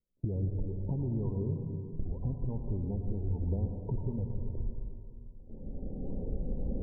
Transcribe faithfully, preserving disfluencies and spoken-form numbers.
qui a été améliorée pour implanter l'interurbain automatique.